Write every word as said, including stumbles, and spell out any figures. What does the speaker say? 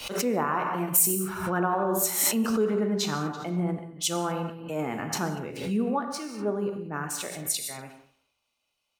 look through that and see what all is included in the challenge, and then join in. I'm telling you, if you want to really master Instagram,